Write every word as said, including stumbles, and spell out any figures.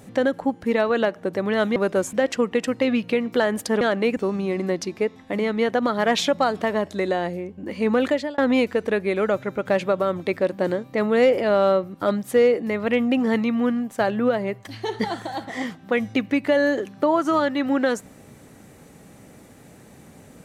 त्यांना खूप फिरावं लागतं, त्यामुळे आम्ही असदा छोटे छोटे वीकेंड प्लॅन्स ठरवून अनेक तो मी आणि नचिकेत. आणि आम्ही आता महाराष्ट्र पालथा घातलेला आहे. हेमलकशाला आम्ही एकत्र गेलो डॉक्टर प्रकाश बाबा आमटे करताना, त्यामुळे आमचे नेव्हर एंडिंग हनीमून चालू आहेत. पण टिपिकल तो जो हनीमून असतो